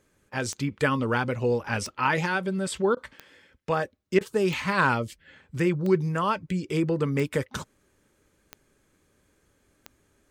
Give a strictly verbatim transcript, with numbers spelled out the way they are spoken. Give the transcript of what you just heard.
as deep down the rabbit hole as I have in this work, but if they have, they would not be able to make a